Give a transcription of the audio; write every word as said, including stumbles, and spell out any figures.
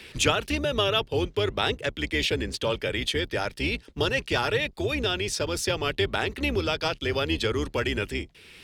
જ્યારથી મેં મારા ફોન પર બેંક એપ્લિકેશન ઇન્સ્ટોલ કરી છે ત્યારથી મને ક્યારેય કોઈ નાની સમસ્યા માટે બેંકની મુલાકાત લેવાની જરૂર પડી નથી.